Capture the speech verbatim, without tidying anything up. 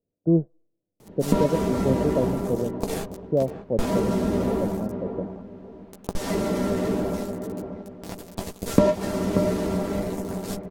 two seventy-seven equals two thousand seven, twelve forty-seven minus one second.